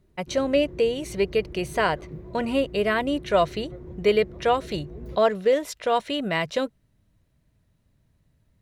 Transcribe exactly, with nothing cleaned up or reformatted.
मैचों में तेईस विकेट के साथ उन्हें ईरानी ट्रॉफी, दिलीप ट्रॉफी और विल्स ट्रॉफी मैचों